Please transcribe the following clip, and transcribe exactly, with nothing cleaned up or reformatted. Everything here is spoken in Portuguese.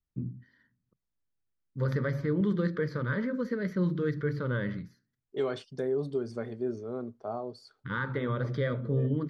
Você vai ser um dos dois personagens ou você vai ser os dois personagens? Eu acho que daí os dois vai revezando e tal. Ah, tem horas que é com um,